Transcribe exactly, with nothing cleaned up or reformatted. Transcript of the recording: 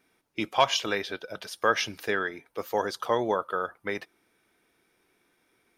He postulated a dispersion theory before his co-worker made